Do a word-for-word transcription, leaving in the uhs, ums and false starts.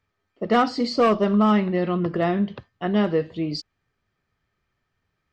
But Darcy saw them lying there on the ground, and now they're freezing.